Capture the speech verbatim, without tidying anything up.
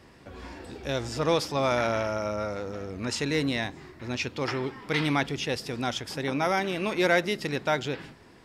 Взрослого населения, значит, тоже принимать участие в наших соревнованиях. Ну и родители также